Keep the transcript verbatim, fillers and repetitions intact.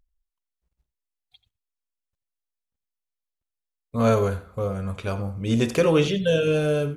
Ouais, ouais, ouais, ouais, non, clairement. Mais il est de quelle origine, euh,